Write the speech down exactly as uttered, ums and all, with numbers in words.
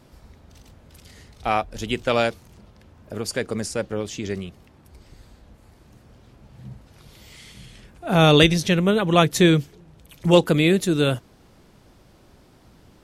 a ředitele Evropské komise pro rozšíření. Uh, ladies and gentlemen, I would like to welcome you to the